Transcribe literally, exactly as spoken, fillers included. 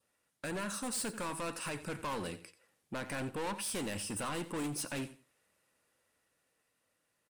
Yn achos y gofod hyperbolig, mae gan bob llinell ddau bwynt